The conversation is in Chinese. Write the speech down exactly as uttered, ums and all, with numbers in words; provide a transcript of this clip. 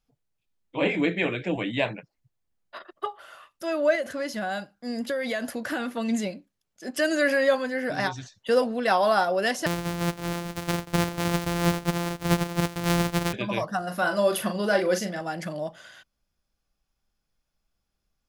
我还以为没有人跟我一样的。对，我也特别喜欢，嗯，就是沿途看风景，这真的就是要么就是哎呀是是是，觉得无聊了，我在想这么好对对对，看的饭，那我全部都在游戏里面完成了。